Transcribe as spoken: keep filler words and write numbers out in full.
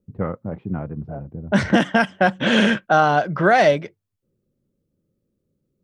Actually, no, I didn't say that, did I? uh, Greg,